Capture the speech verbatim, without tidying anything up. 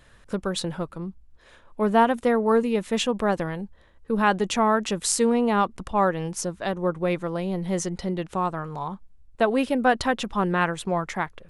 the person Hookham, or that of their worthy official brethren, who had the charge of suing out the pardons of Edward Waverley and his intended father-in-law, that we can but touch upon matters more attractive.